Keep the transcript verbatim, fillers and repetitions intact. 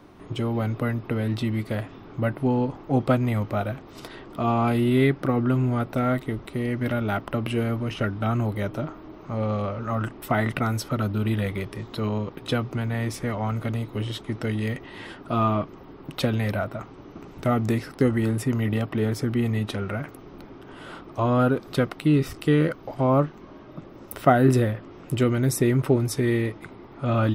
जो one point twelve G B का है, बट वो ओपन नहीं हो पा रहा है। आ, ये प्रॉब्लम हुआ था क्योंकि मेरा लैपटॉप जो है वो शट डाउन हो गया था और फाइल ट्रांसफ़र अधूरी रह गई थी। तो जब मैंने इसे ऑन करने की कोशिश की तो ये आ, चल नहीं रहा था। तो आप देख सकते हो V L C media player से भी ये नहीं चल रहा है। और जबकि इसके और फाइल्स है जो मैंने सेम फ़ोन से